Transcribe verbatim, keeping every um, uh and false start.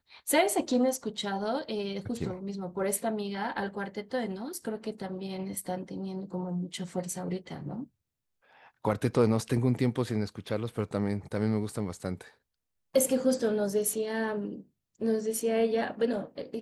¿Sabes a quién he escuchado? Eh, ¿A justo quién? lo mismo, por esta amiga, al Cuarteto de Nos, creo que también están teniendo como mucha fuerza ahorita, ¿no? Cuarteto de Nos, tengo un tiempo sin escucharlos, pero también, también me gustan bastante. Es que justo nos decía, mm, nos decía ella, bueno, eh,